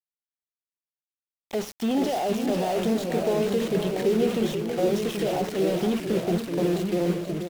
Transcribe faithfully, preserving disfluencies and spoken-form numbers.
Es diente als Verwaltungsgebäude für die Königlich Preußische Artillerieprüfungskommission.